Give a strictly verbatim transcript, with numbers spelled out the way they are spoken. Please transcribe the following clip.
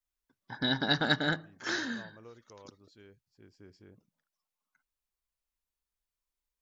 Sì, sì, no, me lo ricordo, sì, sì, sì, sì.